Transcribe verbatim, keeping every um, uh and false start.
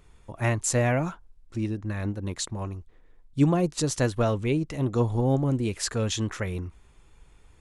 "Oh, Aunt Sarah," pleaded Nan the next morning, "you might just as well wait and go home on the excursion train."